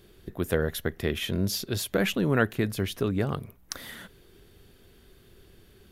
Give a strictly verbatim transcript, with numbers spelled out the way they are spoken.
with our expectations, especially when our kids are still young.